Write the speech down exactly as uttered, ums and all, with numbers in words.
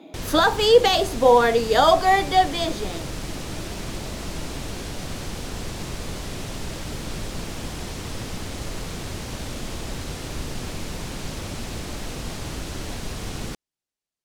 Fluffy Baseboard Yogurt Division.